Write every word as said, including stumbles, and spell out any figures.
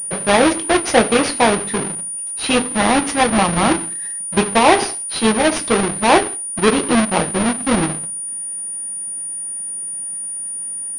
surprised but satisfied too. She thanks her mama because she has told her very important thing.